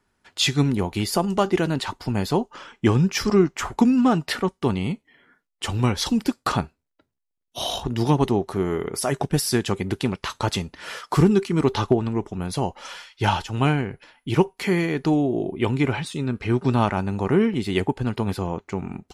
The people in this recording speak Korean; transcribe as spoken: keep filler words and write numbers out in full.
지금 여기 썸바디라는 작품에서 연출을 조금만 틀었더니 정말 섬뜩한, 어, 누가 봐도 그 사이코패스적인 느낌을 다 가진 그런 느낌으로 다가오는 걸 보면서 야, 정말 이렇게도 연기를 할 수 있는 배우구나라는 거를 이제 예고편을 통해서 좀